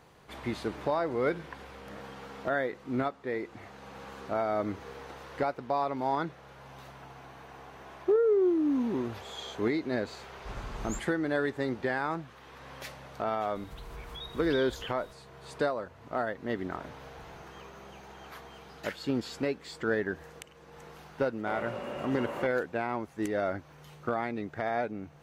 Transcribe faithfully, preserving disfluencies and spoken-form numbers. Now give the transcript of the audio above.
Piece of plywood. Alright, an update. Um, got the bottom on. Woo! Sweetness. I'm trimming everything down. Um, look at those cuts. Stellar. Alright, maybe not. I've seen snakes straighter. Doesn't matter. I'm going to ferret down with the uh, grinding pad and